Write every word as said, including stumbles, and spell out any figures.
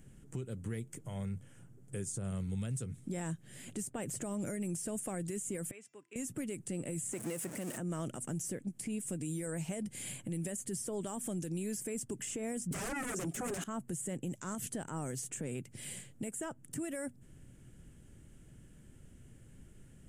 put a brake on its uh, momentum. Yeah. Despite strong earnings so far this year, Facebook is predicting a significant amount of uncertainty for the year ahead, and investors sold off on the news. Facebook shares down more than two point five percent in after-hours trade. Next up, Twitter.